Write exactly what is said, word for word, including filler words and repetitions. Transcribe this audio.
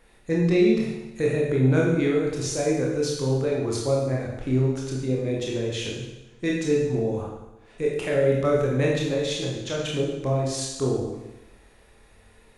Indeed, it had been no error to say that this building was one that appealed to the imagination. It did more. It carried both imagination and judgment by storm.